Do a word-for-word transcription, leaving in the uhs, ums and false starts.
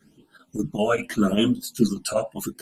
The boy climbed to the top of a